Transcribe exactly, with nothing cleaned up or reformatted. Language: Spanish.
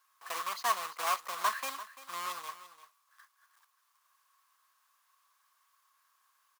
Cariñosamente a esta imagen, mi niño.